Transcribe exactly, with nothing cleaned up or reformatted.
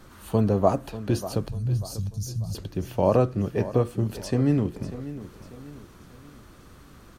Von der Watt bis zur mit dem Fahrrad nur etwa fünfzehn Minuten.